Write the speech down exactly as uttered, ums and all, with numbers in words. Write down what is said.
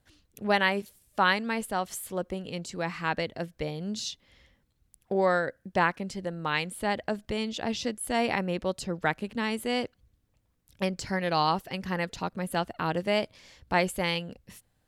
when I find myself slipping into a habit of binge, or back into the mindset of binge, I should say, I'm able to recognize it and turn it off and kind of talk myself out of it by saying,